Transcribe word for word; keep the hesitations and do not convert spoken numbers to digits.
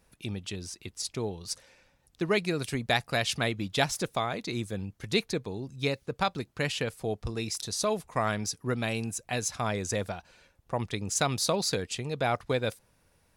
images it stores. The regulatory backlash may be justified, even predictable, yet the public pressure for police to solve crimes remains as high as ever, prompting some soul-searching about whether